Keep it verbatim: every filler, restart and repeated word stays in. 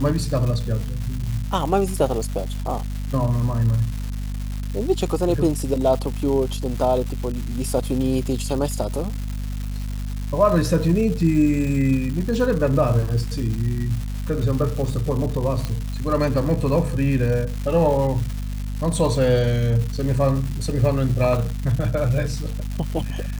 mai visitato la spiaggia. Ah, mai visitato la spiaggia? Ah. No, no, mai, mai. E invece cosa ne pensi del lato più occidentale, tipo gli Stati Uniti? Ci sei mai stato? Ma guarda, gli Stati Uniti mi piacerebbe andare, eh, sì. Credo sia un bel posto e poi molto vasto. Sicuramente ha molto da offrire, però non so se, se, mi, fanno, se mi fanno entrare adesso.